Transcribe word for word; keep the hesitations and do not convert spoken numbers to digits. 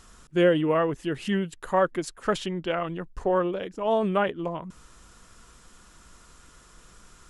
There you are with your huge carcass crushing down your poor legs all night long.